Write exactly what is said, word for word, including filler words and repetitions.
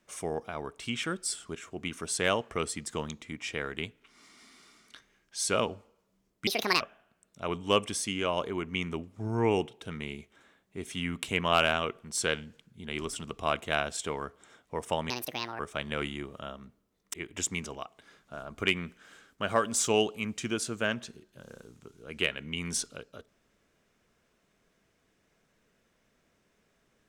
for our t-shirts, which will be for sale, proceeds going to charity. So, be sure to come on out. I would love to see y'all. It would mean the world to me if you came on out and said, you know, you listen to the podcast or or follow me on Instagram, or if I know you. Um, it just means a lot. Uh, I'm putting my heart and soul into this event. Uh, again, it means a, a